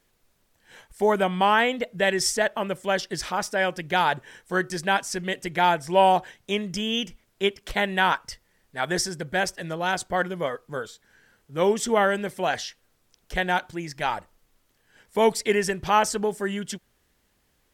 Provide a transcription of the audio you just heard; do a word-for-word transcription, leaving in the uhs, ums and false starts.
For the mind that is set on the flesh is hostile to God, for it does not submit to God's law. Indeed, it cannot. Now, this is the best and the last part of the verse. Those who are in the flesh cannot please God. Folks, it is impossible for you to